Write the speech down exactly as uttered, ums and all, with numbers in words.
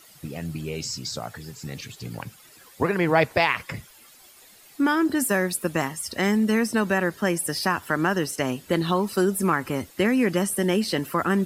the N B A seesaw because it's an interesting one. We're going to be right back. Mom deserves the best, and there's no better place to shop for Mother's Day than Whole Foods Market. They're your destination for